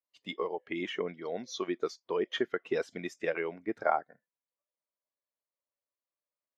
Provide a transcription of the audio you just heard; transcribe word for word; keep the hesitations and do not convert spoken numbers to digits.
die Europäische Union sowie das deutsche Verkehrsministerium getragen.